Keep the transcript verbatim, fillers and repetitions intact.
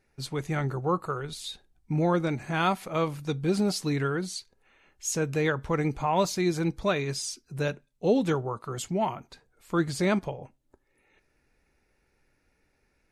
with younger workers, more than half of the business leaders said they are putting policies in place that older workers want. For example,